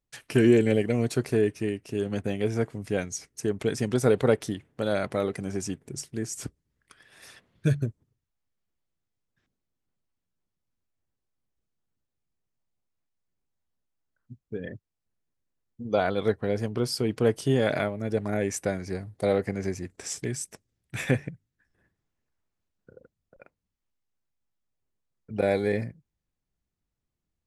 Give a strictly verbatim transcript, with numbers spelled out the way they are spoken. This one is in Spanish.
Qué bien, me alegra mucho que, que, que me tengas esa confianza. Siempre, siempre estaré por aquí para, para lo que necesites. Listo. Sí. Dale, recuerda, siempre estoy por aquí a, a una llamada a distancia para lo que necesites. Listo. Dale,